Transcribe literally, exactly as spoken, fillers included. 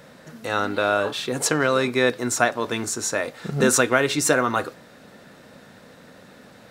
And uh, she had some really good, insightful things to say. Mm-hmm. This, like, right as she said them, I'm like,